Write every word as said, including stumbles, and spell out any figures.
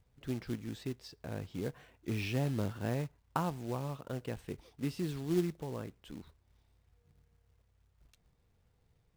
to introduce it uh, here. J'aimerais avoir un café. This is really polite too.